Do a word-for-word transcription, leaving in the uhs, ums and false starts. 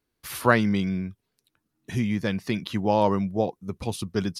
framing who you then think you are and what the possibility